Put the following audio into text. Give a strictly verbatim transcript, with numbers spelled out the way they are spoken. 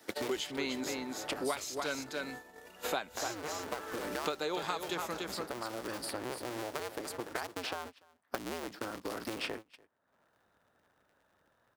which means, means Western, Western fence. But they all have different different